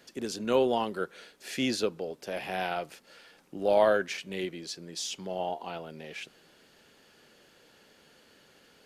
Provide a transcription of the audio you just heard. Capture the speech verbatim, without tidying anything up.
It is no longer feasible to have large navies in these small island nations.